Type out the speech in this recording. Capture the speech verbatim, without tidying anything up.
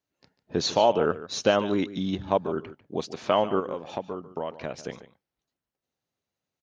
His father, Stanley E. Hubbard, was the founder of Hubbard Broadcasting.